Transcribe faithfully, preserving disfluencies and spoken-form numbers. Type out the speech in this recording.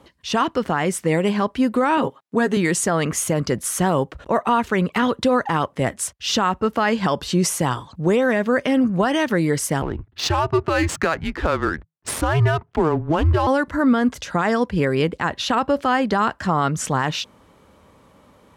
Shopify's there to help you grow. Whether you're selling scented soap or offering outdoor outfits, Shopify helps you sell. Wherever and whatever you're selling, Shopify's got you covered. Sign up for a one dollar per month trial period at shopify.com slash